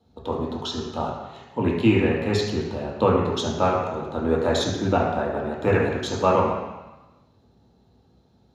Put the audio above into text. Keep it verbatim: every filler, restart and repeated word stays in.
toimituksiltaan oli kiireen keskiltä ja toimituksen tarkoilta nyökäissyt hyvän päivän ja tervehdyksen varoa.